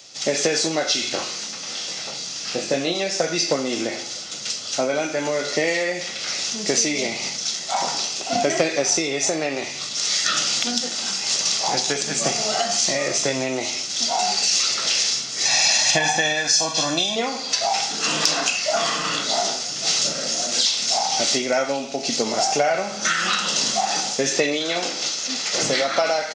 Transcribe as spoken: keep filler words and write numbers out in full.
Este es un machito. Este niño está disponible. Adelante, amor. ¿Qué, qué sigue? Este, eh, sí, ese nene. Este es este. Este nene. Este es otro niño. Atigrado un poquito más claro. Este niño se va para